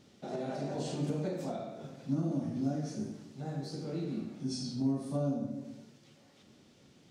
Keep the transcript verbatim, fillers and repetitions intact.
Já ti pošlu do pekla. No, he likes it. Ne, mu se to líbí. This is more fun.